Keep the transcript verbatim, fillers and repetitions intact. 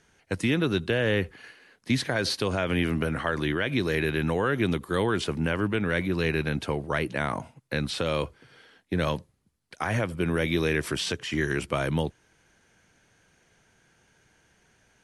At the end of the day, these guys still haven't even been hardly regulated. In Oregon, the growers have never been regulated until right now. And so, you know, I have been regulated for six years by multiple